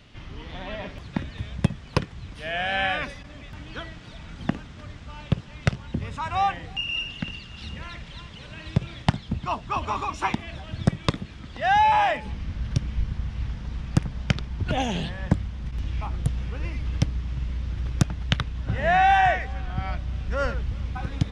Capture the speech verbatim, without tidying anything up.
Yes. Yep. Inside on. Go, go, go, go, straight. Yes. Yes. Ready? Yes. Good.